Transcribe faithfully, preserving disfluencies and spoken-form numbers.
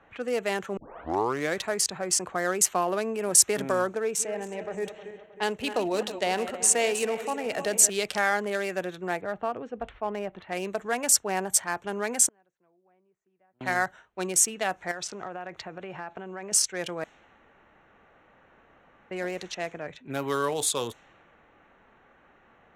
after the event when we out house to house inquiries following, you know, a spate of burglary, say, in a neighbourhood. And people would then say, you know, funny, I did see a car in the area that I didn't regular. I thought it was a bit funny at the time, but ring us when it's happening. Ring us and let us know when you see that car, mm. when you see that person or that activity happening. Ring us straight away. The area to check it out. Now, we're also